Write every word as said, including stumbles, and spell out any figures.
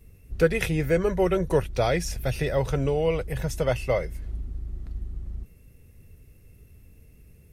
Dydych chi ddim yn bod yn gwrtais, felly ewch yn ôl i'ch ystafelloedd.